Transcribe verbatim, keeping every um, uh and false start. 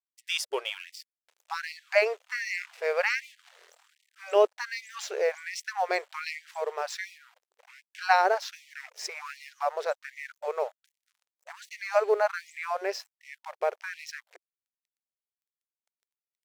disponibles. Para el veinte de febrero no tenemos en este momento la información clara sobre si vamos a tener o no. Hemos tenido algunas reuniones eh, por parte del I S E C